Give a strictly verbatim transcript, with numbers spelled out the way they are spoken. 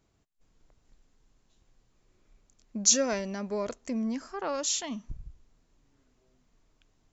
джой набор ты мне хороший